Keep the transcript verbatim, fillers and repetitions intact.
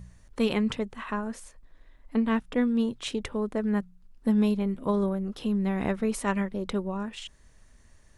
They entered the house, and after meat she told them that the maiden Olwen came there every Saturday to wash.